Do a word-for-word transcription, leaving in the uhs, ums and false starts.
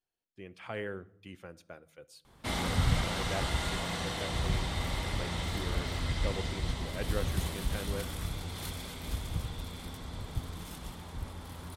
the entire defense benefits. With that, with that team, like fewer double teams from the edge rushers to contend with.